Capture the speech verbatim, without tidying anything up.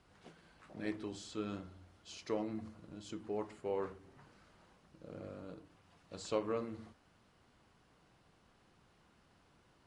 NATO's uh, strong uh, support for uh, a sovereign